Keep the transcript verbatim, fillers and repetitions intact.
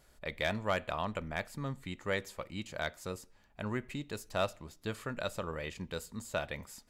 Again, write down the maximum feed rates for each axis and repeat this test with different acceleration distance settings.